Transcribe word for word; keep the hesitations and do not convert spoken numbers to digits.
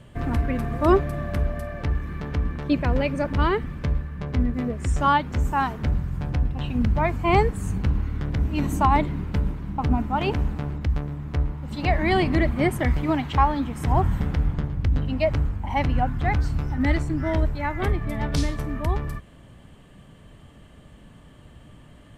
like we did before. Keep our legs up high, and we're going to go side to side, touching both hands either side of my body. If you get really good at this, or if you want to challenge yourself, you can get a heavy object, a medicine ball if you have one. If you don't have a medicine ball,